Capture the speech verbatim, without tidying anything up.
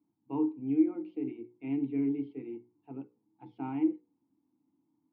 Both New York City and Jersey City have assigned